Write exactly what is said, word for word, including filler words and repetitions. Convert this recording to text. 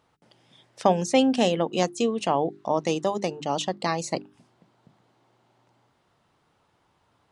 逢星期六日朝早，我哋都定咗出街食